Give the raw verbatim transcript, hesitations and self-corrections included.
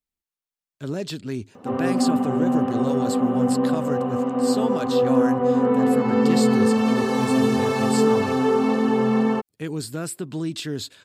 Allegedly, the banks of the river below us were once covered with so much yarn that from a distance it looked as if it had been snowing. It was thus the bleachers